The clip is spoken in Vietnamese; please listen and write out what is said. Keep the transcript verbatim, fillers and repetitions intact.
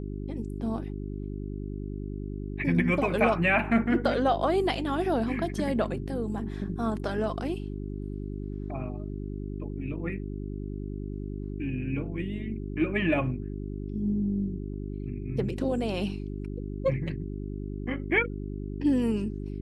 Nhận tội. Đừng có tội phạm nha. Tội lỗi, nãy nói rồi không có chơi đổi từ mà. Ờ, tội lỗi. Ờ, tội lỗi. Lỗi, lỗi lầm. Chuẩn bị thua nè.